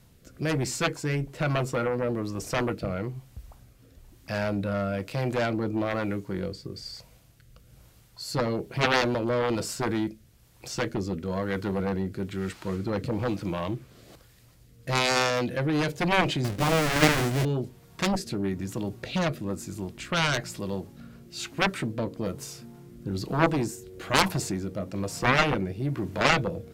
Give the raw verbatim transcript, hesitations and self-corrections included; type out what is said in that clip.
maybe six, eight, ten months later, I don't remember, it was the summertime, and uh, I came down with mononucleosis. So here I am alone in the city, sick as a dog. I do what any good Jewish boy would do. I came home to Mom, and every afternoon she's bringing me little things to read, these little pamphlets, these little tracts, little scripture booklets. There's all these prophecies about the Messiah and the Hebrew Bible.